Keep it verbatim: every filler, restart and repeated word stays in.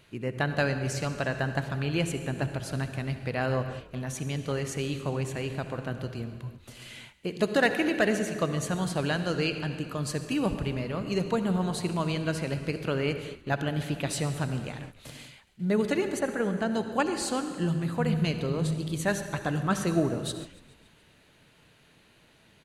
y de tanta bendición para tantas familias y tantas personas que han esperado el nacimiento de ese hijo o esa hija por tanto tiempo. Eh, doctora, ¿qué le parece si comenzamos hablando de anticonceptivos primero y después nos vamos a ir moviendo hacia el espectro de la planificación familiar? Me gustaría empezar preguntando cuáles son los mejores métodos y quizás hasta los más seguros